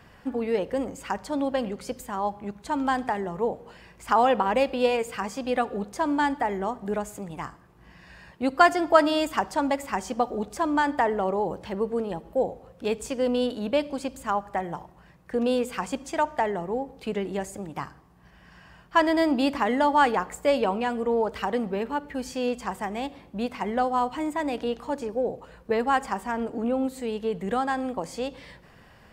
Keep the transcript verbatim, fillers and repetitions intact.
보유액은 사천오백육십사억 육천만 달러로 사월 말에 비해 사십일억 오천만 달러 늘었습니다. 유가증권이 사천백사십억 오천만 달러로 대부분이었고 예치금이 이백구십사억 달러, 금이 사십칠억 달러로 뒤를 이었습니다. 한은은 미 달러화 약세 영향으로 다른 외화 표시 자산의 미 달러화 환산액이 커지고 외화 자산 운용 수익이 늘어난 것이